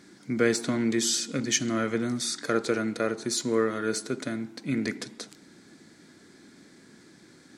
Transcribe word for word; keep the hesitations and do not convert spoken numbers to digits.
Based on this additional evidence, Carter and Artis were arrested and indicted.